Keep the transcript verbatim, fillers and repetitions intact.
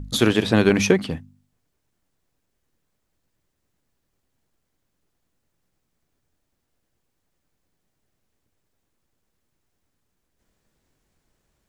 sürecesine dönüşüyor ki?